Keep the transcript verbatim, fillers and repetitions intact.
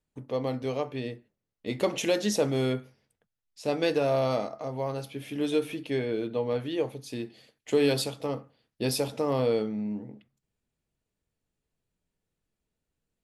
J'écoute pas mal de rap et, et comme tu l'as dit, ça me, ça m'aide à, à avoir un aspect philosophique euh, dans ma vie. En fait, c'est, tu vois, il y a certains, il y a certains, euh,